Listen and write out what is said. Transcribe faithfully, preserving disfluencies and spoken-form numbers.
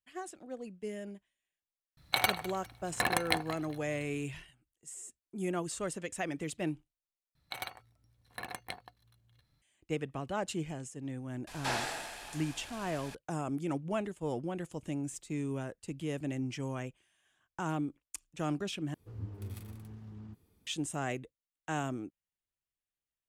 hasn't really been the blockbuster runaway, s- you know, source of excitement. There's been David Baldacci has a new one. Uh, Lee Child, um, you know, wonderful, wonderful things to uh, to give and enjoy. Um, John Grisham has action side. Um,